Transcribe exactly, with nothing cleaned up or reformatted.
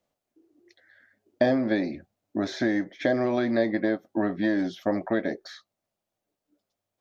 "Envy" received generally negative reviews from critics.